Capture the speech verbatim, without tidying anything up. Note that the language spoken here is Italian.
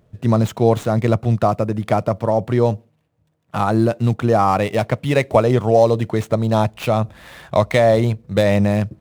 settimane scorse anche la puntata dedicata proprio al nucleare e a capire qual è il ruolo di questa minaccia. Ok? Bene.